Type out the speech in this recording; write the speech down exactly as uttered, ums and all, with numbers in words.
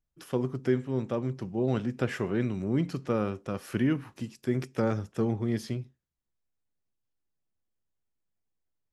Tu falou que o tempo não tá muito bom ali, tá chovendo muito, tá, tá frio. O que que tem que tá tão ruim assim?